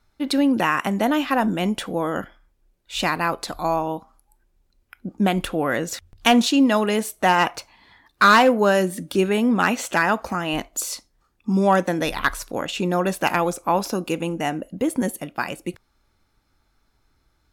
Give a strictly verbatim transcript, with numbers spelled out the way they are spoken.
doing that. And then I had a mentor, shout out to all mentors. And she noticed that I was giving my style clients more than they asked for. She noticed that I was also giving them business advice.